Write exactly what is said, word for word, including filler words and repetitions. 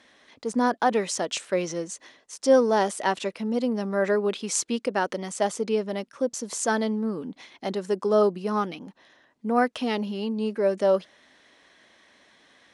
does not utter such phrases. Still less, after committing the murder, would he speak about the necessity of an eclipse of sun and moon, and of the globe yawning. Nor can he, Negro though